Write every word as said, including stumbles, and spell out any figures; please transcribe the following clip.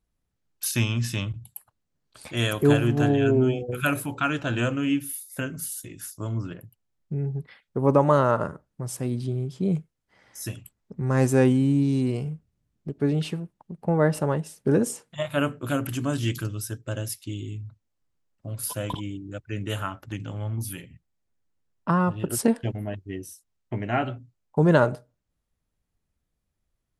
sim, sim. É, eu Eu quero italiano e eu vou, quero focar no italiano e francês. Vamos ver. uhum. Eu vou dar uma, uma saidinha aqui, Sim. mas aí depois a gente conversa mais, beleza? É, eu quero, eu quero pedir umas dicas. Você parece que consegue aprender rápido, então vamos ver. Ah, pode Eu te ser. chamo mais vezes. Combinado? Combinado.